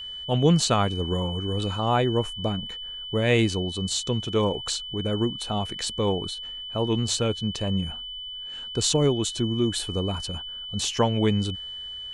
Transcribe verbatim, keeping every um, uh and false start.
On one side of the road rose a high, rough bank, where hazels and stunted oaks, with their roots half exposed, held uncertain tenure. The soil was too loose for the latter, and strong winds